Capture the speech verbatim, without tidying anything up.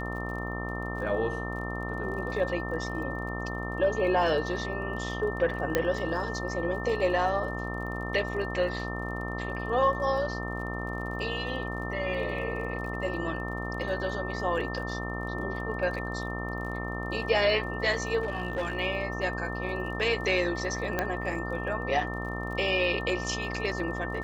¿De a vos? ¿Qué te gusta? Qué rico, sí. Los helados, yo soy un súper fan de los helados, especialmente el helado de frutos rojos y de, de limón. Esos dos son mis favoritos, son súper ricos. Y ya de, de así de bombones de acá que ven, de dulces que vendan acá en Colombia, eh, el chicle, soy muy fan de